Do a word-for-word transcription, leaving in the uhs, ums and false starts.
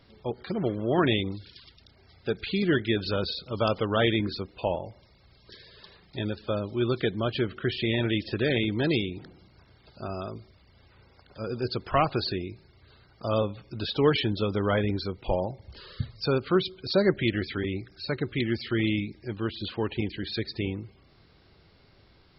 oh, kind of a warning that Peter gives us about the writings of Paul. And if uh, we look at much of Christianity today, many, uh, uh, it's a prophecy of distortions of the writings of Paul. So first, Second Peter three, Second Peter three, verses fourteen through sixteen.